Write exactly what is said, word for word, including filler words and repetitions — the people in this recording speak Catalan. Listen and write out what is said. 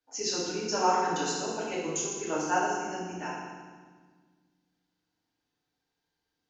si s'autoritza l'òrgan gestor perquè consulti les dades d'identitat.